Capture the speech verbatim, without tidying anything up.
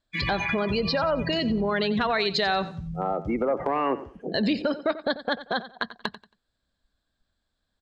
of Columbia. Joe, good morning. How are you, Joe? Uh, vive la France. Uh, vive la France.